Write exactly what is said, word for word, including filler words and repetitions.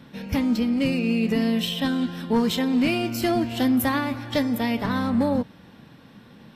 看见你的伤，我想你就站在站在大漠。